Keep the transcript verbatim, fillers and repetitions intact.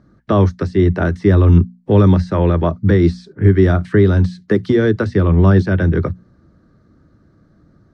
tausta siitä, että siellä on olemassa oleva base hyviä freelance-tekijöitä, siellä on lainsäädäntö, joka